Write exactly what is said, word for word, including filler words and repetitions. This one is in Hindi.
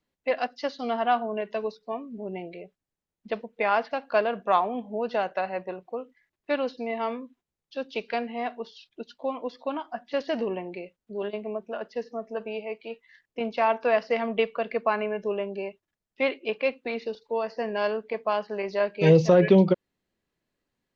फिर अच्छे सुनहरा होने तक उसको हम भूनेंगे। जब वो प्याज का कलर ब्राउन हो जाता है बिल्कुल, फिर उसमें हम जो चिकन है उस उसको उसको ना अच्छे से धुलेंगे। धुलेंगे मतलब अच्छे से, मतलब ये है कि तीन चार तो ऐसे हम डिप करके पानी में धुलेंगे। फिर एक एक पीस उसको ऐसे नल के पास ले जाके ऐसे ऐसा हमने, क्यों कर